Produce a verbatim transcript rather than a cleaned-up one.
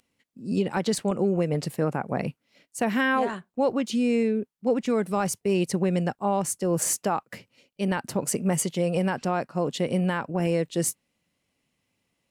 you know, I just want all women to feel that way. So how, yeah. what would you, what would your advice be to women that are still stuck in that toxic messaging, in that diet culture, in that way of just